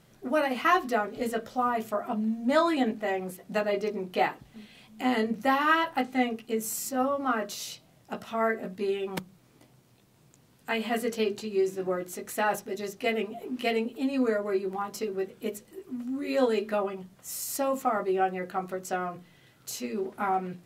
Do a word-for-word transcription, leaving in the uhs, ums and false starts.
What I have done is apply for a million things that I didn't get. And that, I think, is so much a part of being, I hesitate to use the word success, but just getting getting anywhere where you want to. With it's really going so far beyond your comfort zone to um,